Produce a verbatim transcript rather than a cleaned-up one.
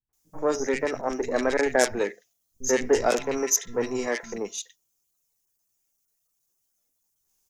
What was written on the emerald tablet? Said the alchemist when he had finished.